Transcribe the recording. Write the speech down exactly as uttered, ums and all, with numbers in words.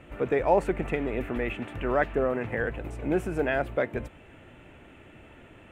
but they also contain the information to direct their own inheritance. And this is an aspect that's